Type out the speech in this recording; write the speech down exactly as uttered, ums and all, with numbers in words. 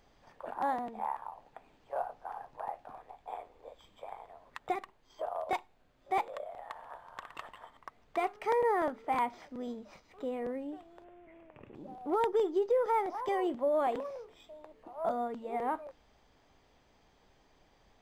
Um, now, you're gonna work on the end of this channel. That, so, that, that, yeah. That's kind of vastly scary. Well, you do have a scary voice. Oh, uh, yeah.